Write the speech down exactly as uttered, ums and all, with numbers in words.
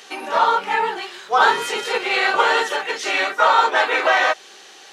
Caroling, one seems to hear words of good cheer from everywhere.